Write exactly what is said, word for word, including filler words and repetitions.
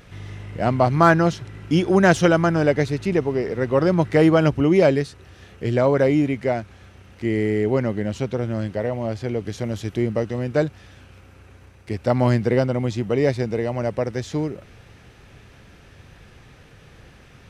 ambas manos, y una sola mano de la calle Chile, porque recordemos que ahí van los pluviales, es la obra hídrica que, bueno, que nosotros nos encargamos de hacer lo que son los estudios de impacto ambiental, que estamos entregando a la municipalidad, ya entregamos la parte sur.